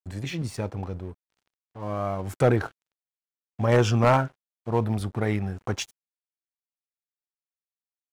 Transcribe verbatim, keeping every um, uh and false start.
в две тысячи десятом году. Во-вторых, моя жена родом из Украины, почти